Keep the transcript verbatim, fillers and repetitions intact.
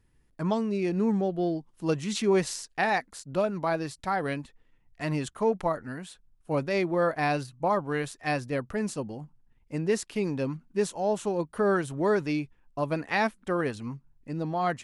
Among the innumerable flagitious acts done by this tyrant and his co-partners, for they were as barbarous as their principal, in this kingdom, this also occurs worthy of an aphorism in the margin.